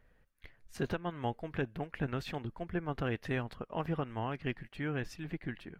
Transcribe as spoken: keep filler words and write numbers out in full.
Cet amendement complète donc la notion de complémentarité entre environnement, agriculture et sylviculture.